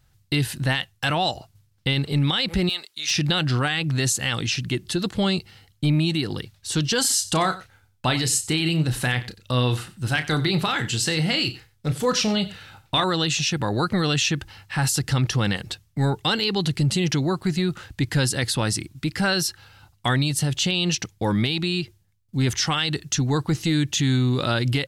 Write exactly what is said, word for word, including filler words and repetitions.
if that at all. And in my opinion, you should not drag this out. You should get to the point immediately. So just start by just stating the fact of the fact they're being fired. Just say, hey, unfortunately, our relationship, our working relationship has to come to an end. We're unable to continue to work with you because X Y Z, because our needs have changed, or maybe we have tried to work with you to uh, get